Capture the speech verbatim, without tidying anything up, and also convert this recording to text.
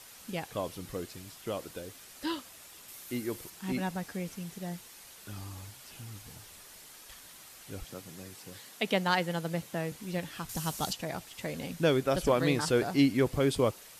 yeah. carbs and proteins throughout the day. Eat your. I haven't eat. had my creatine today. Oh, terrible. You have to have it later. Again, that is another myth, though. You don't have to have that straight after training. No, that's Doesn't what really I mean. Matter. So eat your post-work.